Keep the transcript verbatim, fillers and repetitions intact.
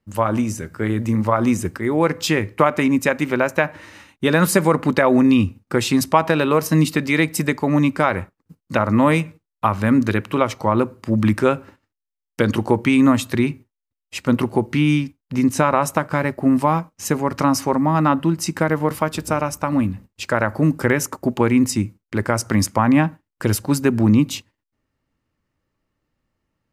valiză, că e din valiză, că e orice. Toate inițiativele astea, ele nu se vor putea uni, că și în spatele lor sunt niște direcții de comunicare. Dar noi avem dreptul la școală publică pentru copiii noștri și pentru copiii din țara asta care cumva se vor transforma în adulții care vor face țara asta mâine și care acum cresc cu părinții plecați prin Spania, crescuți de bunici,